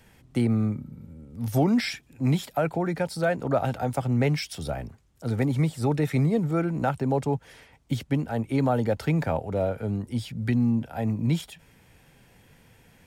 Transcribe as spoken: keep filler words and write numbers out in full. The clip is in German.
dem Wunsch, nicht Alkoholiker zu sein oder halt einfach ein Mensch zu sein. Also wenn ich mich so definieren würde nach dem Motto, ich bin ein ehemaliger Trinker oder ähm, ich bin ein nicht